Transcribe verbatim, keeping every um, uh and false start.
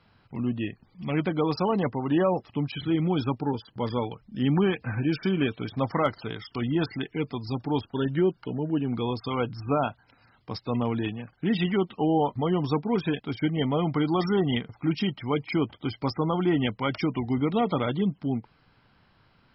у людей. На это голосование повлиял в том числе и мой запрос, пожалуй. И мы решили, то есть на фракции, что если этот запрос пройдет, то мы будем голосовать за постановление. Речь идет о моем запросе, то есть, вернее, моем предложении включить в отчет, то есть постановление по отчету губернатора один пункт.